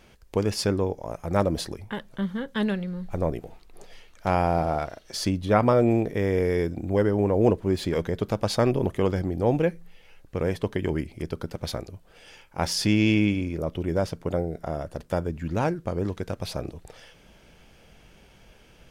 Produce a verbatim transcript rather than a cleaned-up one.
puede serlo anonymously. Uh, uh-huh. Anónimo. Anónimo. Uh, si llaman eh, nueve uno uno, puede decir, ok, esto está pasando, no quiero decir mi nombre, pero esto que yo vi y esto que está pasando. Así la autoridad se puedan uh, tratar de ayudar para ver lo que está pasando.